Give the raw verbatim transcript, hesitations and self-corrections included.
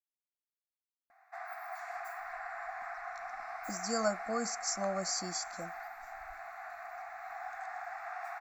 сделай поиск слова сиськи